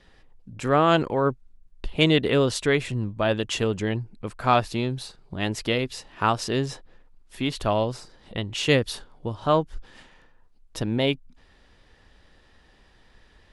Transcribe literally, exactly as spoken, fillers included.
Drawn or painted illustration by the children of costumes, landscapes, houses, feast halls, and ships will help to make